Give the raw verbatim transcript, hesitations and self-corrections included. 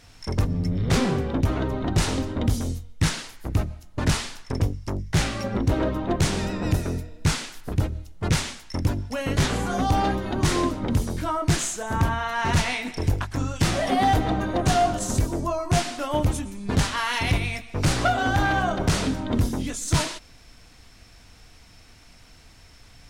When I saw you come inside, I couldn't help but notice you were alone tonight. Oh, you're so